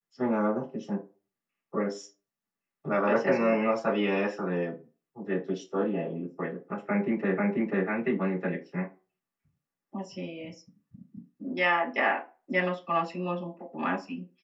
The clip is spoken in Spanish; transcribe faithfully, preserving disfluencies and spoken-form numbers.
Sí, la verdad que sí. Pues la verdad Pues que no, eso. no sabía eso de, de tu historia y fue bastante interesante, interesante y bonita lección. Así es. Ya, ya, ya nos conocimos un poco más